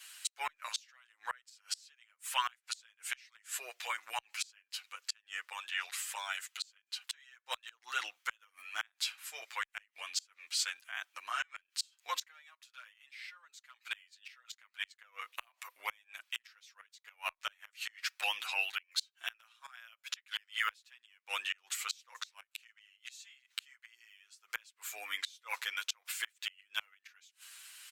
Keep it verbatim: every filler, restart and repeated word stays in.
point, Australian rates are sitting at five percent, officially four point one percent, but ten-year bond yield five percent. Two-year bond yield a little better than that, four point eight one seven percent at the moment. What's going up today? Insurance companies. Insurance companies go up when interest rates go up. They have huge bond holdings, and the higher, particularly the U S ten-year bond yield for stocks like Q B E. You see Q B E is the best performing stock in the top fifty. You know interest